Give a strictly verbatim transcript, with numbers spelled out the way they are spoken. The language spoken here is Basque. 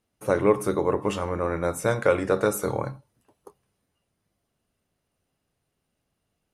Emaitzak lortzeko proposamen honen atzean kalitatea zegoen.